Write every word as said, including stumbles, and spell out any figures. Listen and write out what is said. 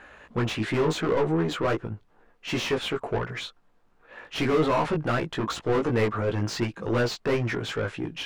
When she feels her ovaries ripen, she shifts her quarters. She goes off at night to explore the neighborhood and seek a less dangerous refuge.